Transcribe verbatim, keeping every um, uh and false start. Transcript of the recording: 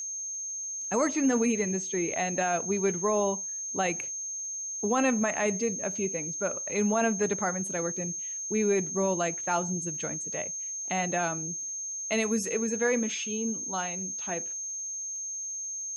I worked in the weed industry, and uh, we would roll like one of my, I did a few things, but in one of the departments that I worked in, we would roll like thousands of joints a day. And, um, and it was, it was a very machine line type